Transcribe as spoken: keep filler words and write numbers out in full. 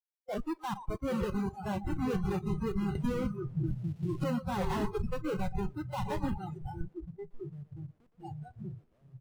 Sẽ giúp bạn có thêm động lực và trách nhiệm để thực hiện mục tiêu. Không phải ai cũng có thể đạt được tất cả các mục tiêu.